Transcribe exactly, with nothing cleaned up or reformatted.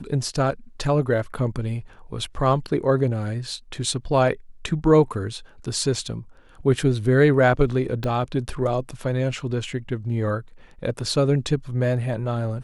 Instat Telegraph Company was promptly organized to supply to brokers the system, which was very rapidly adopted throughout the financial district of New York at the southern tip of Manhattan Island.